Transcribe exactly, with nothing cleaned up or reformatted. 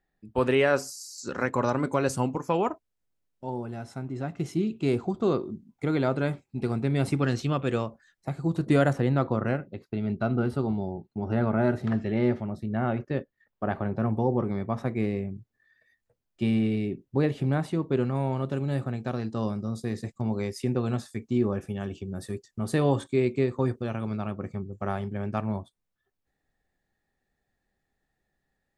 ¿Podrías recordarme cuáles son, por favor? Hola Santi, ¿sabes que sí? Que justo, creo que la otra vez te conté medio así por encima, pero ¿sabes que justo estoy ahora saliendo a correr, experimentando eso como, como salir a correr sin el teléfono, sin nada, ¿viste? Para desconectar un poco porque me pasa que, que voy al gimnasio, pero no, no termino de desconectar del todo, entonces es como que siento que no es efectivo al final el gimnasio, ¿viste? No sé vos, ¿qué, qué hobbies podrías recomendarme, por ejemplo, para implementar nuevos?